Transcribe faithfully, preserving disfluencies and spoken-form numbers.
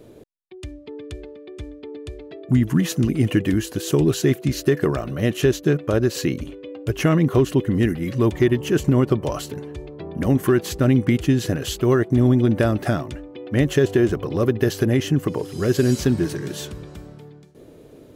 We've recently introduced the Solar Safety Stick around Manchester by the Sea, a charming coastal community located just north of Boston. Known for its stunning beaches and historic New England downtown, Manchester is a beloved destination for both residents and visitors.